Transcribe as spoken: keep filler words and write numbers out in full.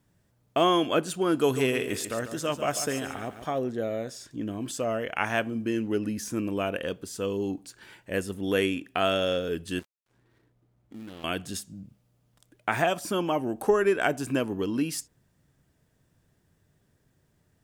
Um, I just want to go ahead and start this off by saying I apologize. You know, I'm sorry. I haven't been releasing a lot of episodes as of late. Uh, just, you know, I just, I have some I've recorded. I just never released.